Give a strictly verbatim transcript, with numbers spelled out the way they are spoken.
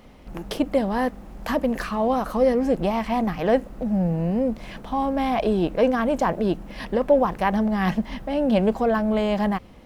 คิดเดี๋ยวว่าถ้าเป็นเขาอ่ะเขาจะรู้สึกแย่แค่ไหนแล้วพ่อแม่อีกแล้วงานที่จัดอีกแล้วประวัติการทำงานแม่งเห็นเป็นคนลังเลขนาด